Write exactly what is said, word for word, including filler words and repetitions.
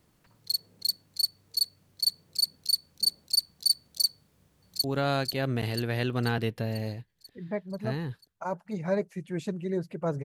पूरा क्या महल वहल बना देता है। इनफैक्ट मतलब हैं। आपकी हर एक सिचुएशन के लिए उसके पास